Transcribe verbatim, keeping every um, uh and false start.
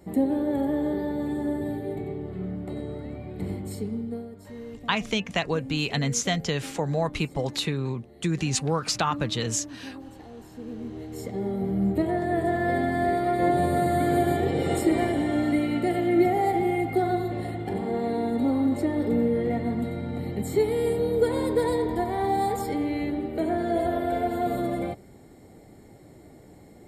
I think that would be an incentive for more people to do these work stoppages.